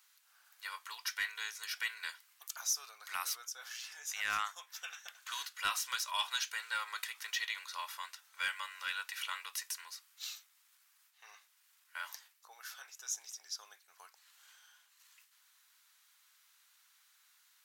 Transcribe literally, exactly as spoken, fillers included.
Ja, aber Blutspende ist eine Spende. Achso, dann reden wir über zwei verschiedene Ja, Blutplasma ist auch eine Spende, aber man kriegt Entschädigungsaufwand, weil man relativ lang dort sitzen muss. Hm. Ja. Komisch fand ich, dass sie nicht in die Sonne gehen wollten.